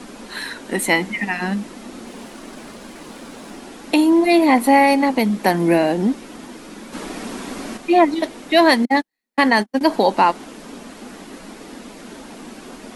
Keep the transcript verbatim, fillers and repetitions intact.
我想想，因为他在那边等人，对呀，就就很像他拿这个火把